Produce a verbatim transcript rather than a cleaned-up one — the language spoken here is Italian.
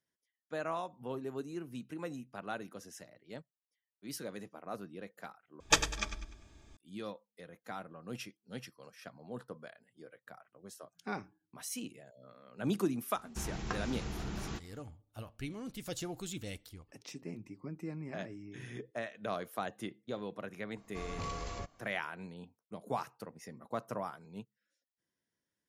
però volevo dirvi, prima di parlare di cose serie, visto che avete parlato di Re Carlo, io e Re Carlo, noi ci, noi ci conosciamo molto bene, io e Re Carlo, questo, ah. ma sì, è un amico d'infanzia, della mia infanzia. Vero? Allora, prima non ti facevo così vecchio. Accidenti, quanti anni eh, hai? Eh, no, infatti, io avevo praticamente tre anni, no, quattro mi sembra, quattro anni,